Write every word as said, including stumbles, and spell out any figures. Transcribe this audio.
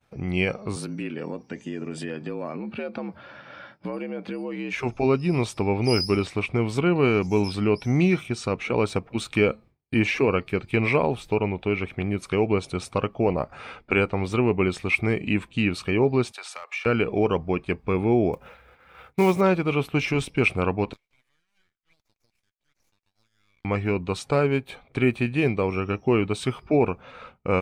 не сбили. Вот такие, друзья, дела. Но при этом во время тревоги еще в полодиннадцатого вновь были слышны взрывы, был взлет МиГ и сообщалось о пуске еще ракет «Кинжал» в сторону той же Хмельницкой области с Таркона. При этом взрывы были слышны и в Киевской области, сообщали о работе ПВО. Ну, вы знаете, даже в случае успешной работы могет доставить третий день, да уже какой, до сих пор